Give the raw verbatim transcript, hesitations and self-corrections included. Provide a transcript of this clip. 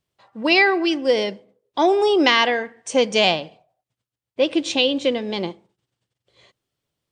where we live only matter today. They could change in a minute.